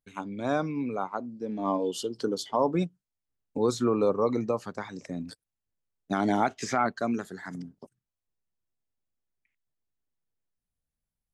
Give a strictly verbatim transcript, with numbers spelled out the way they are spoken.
الحمام لحد ما وصلت لاصحابي، وصلوا للراجل ده وفتح لي تاني. يعني قعدت ساعة كاملة في الحمام.